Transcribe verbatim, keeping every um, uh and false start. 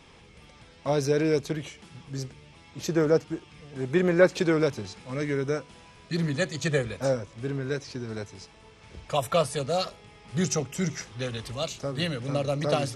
Azeri ve Türk, biz iki devlet, bir millet iki devletiz. Ona göre de... Bir millet iki devlet. Evet, bir millet iki devletiz. Kafkasya'da birçok Türk devleti var, tabii, değil mi? Bunlardan tabii, bir tanesi